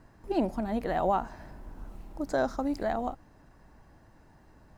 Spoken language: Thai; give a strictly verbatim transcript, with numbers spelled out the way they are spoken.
ผู้หญิงคนนั้นอีกแล้วอ่ะกูเจอเขาอีกแล้วอ่ะ